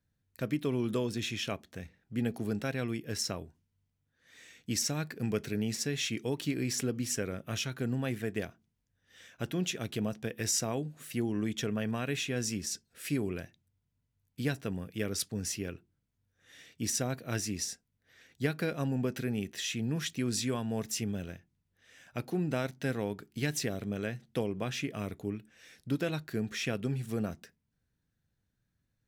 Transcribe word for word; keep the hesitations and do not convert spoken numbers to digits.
Capitolul douăzeci și șapte. Binecuvântarea lui Esau. Isaac îmbătrânise și ochii îi slăbiseră, așa că nu mai vedea. Atunci a chemat pe Esau, fiul lui cel mai mare, și a zis: Fiule. Iată-mă, i-a răspuns el. Isaac a zis: Ia că am îmbătrânit și nu știu ziua morții mele. Acum dar te rog, ia-ți armele, tolba și arcul, du-te la câmp și adu-mi vânat.